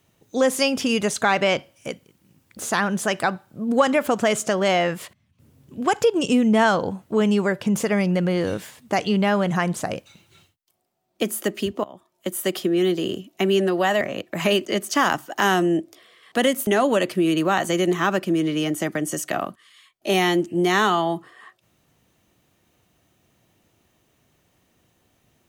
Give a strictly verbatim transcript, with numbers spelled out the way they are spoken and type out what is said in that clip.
listening to you describe it, it sounds like a wonderful place to live. What didn't you know when you were considering the move that you know in hindsight? It's the people. It's the community. I mean, the weather, right? It's tough. Um, but it's know what a community was. I didn't have a community in San Francisco. And now